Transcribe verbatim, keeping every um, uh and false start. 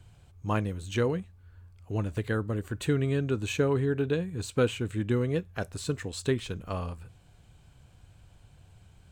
My name is Joey. I want to thank everybody for tuning in to the show here today, especially if you're doing it at the central station of